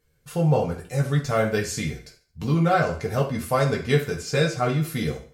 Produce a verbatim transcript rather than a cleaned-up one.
moment every time they see it. Blue Nile can help you find the gift that says how you feel.